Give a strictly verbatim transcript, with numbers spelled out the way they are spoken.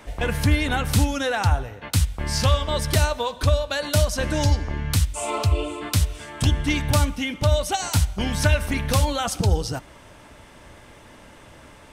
Fino al funerale sono schiavo come lo sei tu. Tutti quanti in posa, un selfie con la sposa.